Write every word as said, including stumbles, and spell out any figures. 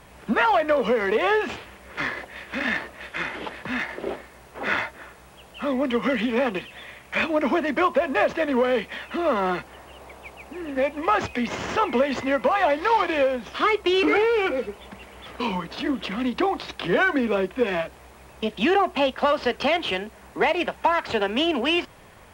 Now I know where it is. I wonder where he landed. I wonder where they built that nest anyway. Huh. It must be someplace nearby. I know it is. Hi, Peter. Oh, it's you, Johnny. Don't scare me like that. If you don't pay close attention, Reddy the Fox or the Mean Weasel